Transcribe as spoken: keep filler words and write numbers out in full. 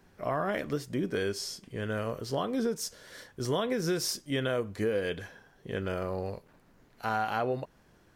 all right, let's do this. You know, as long as it's, as long as it's, you know, good, you know, I, I will,